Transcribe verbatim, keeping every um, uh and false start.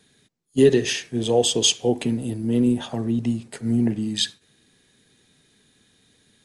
Yiddish is also spoken in many Haredi communities.